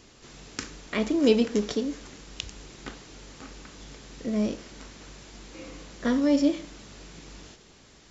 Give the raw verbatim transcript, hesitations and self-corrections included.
I think maybe cooking like !huh! what you say